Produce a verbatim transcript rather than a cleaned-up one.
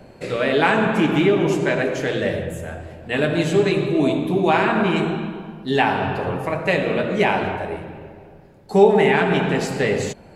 Questo è l'antivirus per eccellenza, nella misura in cui tu ami l'altro, il fratello, gli altri, come ami te stesso.